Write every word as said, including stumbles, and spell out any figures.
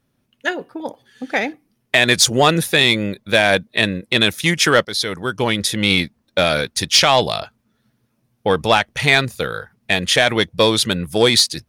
Oh, cool. Okay. And it's one thing that, and in a future episode, we're going to meet uh, T'Challa or Black Panther, and Chadwick Boseman voiced